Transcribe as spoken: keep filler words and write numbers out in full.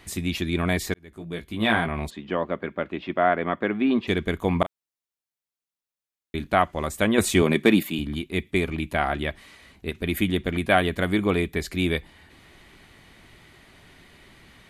Si dice di non essere decubertiniano, non si gioca per partecipare ma per vincere, per combattere il tappo alla stagnazione per i figli e per l'Italia. E per i figli e per l'Italia, tra virgolette, scrive